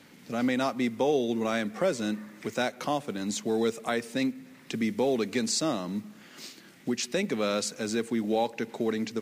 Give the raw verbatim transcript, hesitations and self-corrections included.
that I may not be bold when I am present with that confidence wherewith I think to be bold against some, which think of us as if we walked according to the